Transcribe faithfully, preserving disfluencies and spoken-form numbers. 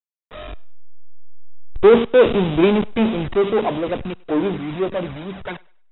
दोस्तों इस brain stream intro को अब लोग अपनी कोई भी वीडियो पर यूज कर